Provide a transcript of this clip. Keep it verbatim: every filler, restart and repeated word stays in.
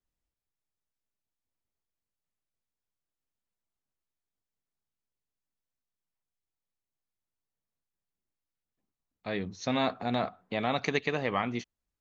ايوه، بس انا انا يعني انا كده كده هيبقى عندي